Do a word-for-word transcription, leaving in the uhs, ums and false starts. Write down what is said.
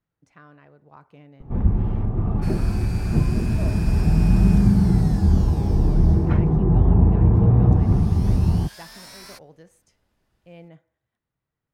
town, I would walk in and gotta keep going, we gotta keep going. I'm definitely the oldest in